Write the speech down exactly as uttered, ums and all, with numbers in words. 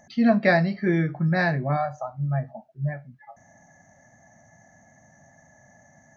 ที่รังแกนี่คือคุณแม่หรือว่าสามีใหม่ของคุณแม่คุณครับ